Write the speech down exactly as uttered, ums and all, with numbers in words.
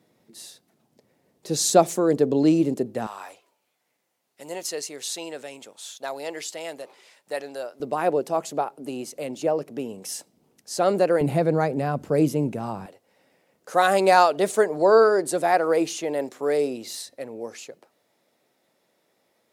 to suffer and to bleed and to die. And then it says here, seen of angels. Now we understand that, that in the, the Bible it talks about these angelic beings. Some that are in heaven right now praising God, crying out different words of adoration and praise and worship.